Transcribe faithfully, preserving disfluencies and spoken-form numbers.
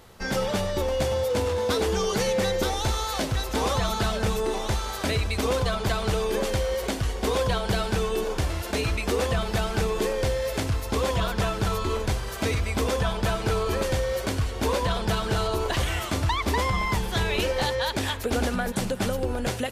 Bring on the man to the floor, I wanna flex.